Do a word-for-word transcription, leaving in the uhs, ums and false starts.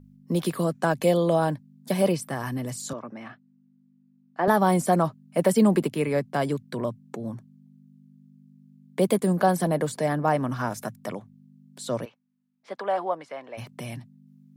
Nikki kohottaa kelloaan ja heristää hänelle sormea. Älä vain sano, että sinun piti kirjoittaa juttu loppuun. Petetyn kansanedustajan vaimon haastattelu. Sori. Se tulee huomiseen lehteen.